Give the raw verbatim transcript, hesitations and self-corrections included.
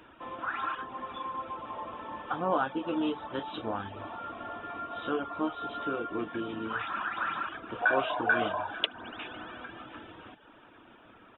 Oh, I think it means this one. So the closest to it would be the Force to Win.